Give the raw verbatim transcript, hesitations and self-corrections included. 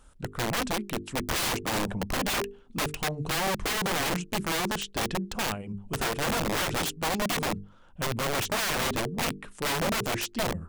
The chromatic, its repairs being completed, left Hong Kong twelve hours before the stated time, without any notice being given, and brought us now wait a week for another steamer.